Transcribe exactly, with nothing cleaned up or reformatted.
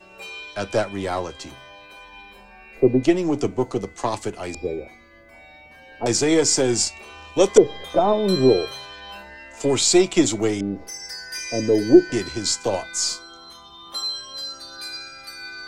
at that reality. So beginning with the book of the prophet Isaiah. Isaiah says, "Let the scoundrel forsake his ways and the wicked his thoughts."